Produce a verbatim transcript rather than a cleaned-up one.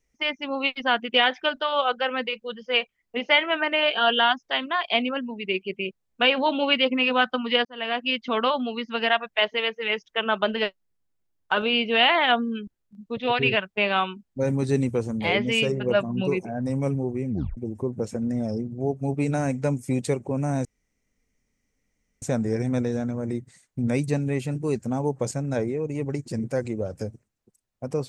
ऐसी ऐसी मूवीज आती थी। आजकल तो अगर मैं देखूं, जैसे रिसेंट में मैंने लास्ट टाइम ना एनिमल मूवी देखी थी। भाई वो मूवी देखने के बाद तो मुझे ऐसा लगा कि छोड़ो, मूवीज वगैरह पे पैसे वैसे वेस्ट करना बंद कर, अभी जो है हम कुछ और ही करते हैं काम। भाई मुझे नहीं पसंद आई, मैं ऐसी सही मतलब बताऊं तो मूवी थी। एनिमल मूवी मुझे बिल्कुल पसंद नहीं आई। वो मूवी ना एकदम फ्यूचर को ना ऐसे अंधेरे में ले जाने वाली, नई जनरेशन को इतना वो पसंद आई है, और ये बड़ी चिंता की बात है। मैं तो